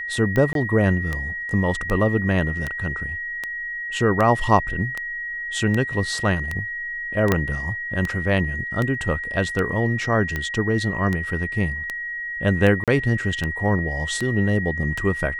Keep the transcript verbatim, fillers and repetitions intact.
Sir Bevil Granville, the most beloved man of that country, Sir Ralph Hopton, Sir Nicholas Slanning, Arundel, and Trevanion undertook as their own charges to raise an army for the king, and their great interest in Cornwall soon enabled them to effect